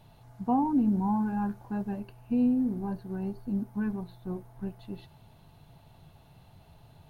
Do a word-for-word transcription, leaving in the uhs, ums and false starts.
Born in Montreal, Quebec, he was raised in Revelstoke, British.